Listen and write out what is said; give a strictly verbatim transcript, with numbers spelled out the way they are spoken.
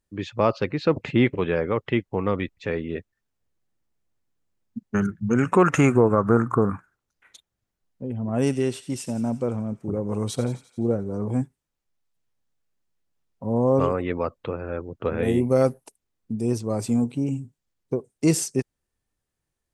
विश्वास है कि सब ठीक हो जाएगा, और ठीक होना भी चाहिए। बिल, बिल्कुल ठीक होगा, बिल्कुल। भाई हमारी देश की सेना पर हमें पूरा भरोसा है, पूरा गर्व है। और हाँ, ये बात तो है, वो तो है रही ही। बात देशवासियों की, तो इस